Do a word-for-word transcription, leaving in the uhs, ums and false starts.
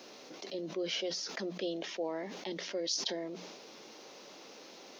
in Bush's campaign for and first term.